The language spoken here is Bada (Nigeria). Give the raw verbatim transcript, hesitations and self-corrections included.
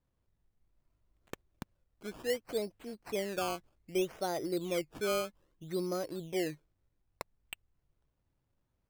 Tusekensi kenga desa lemolco juma ibo.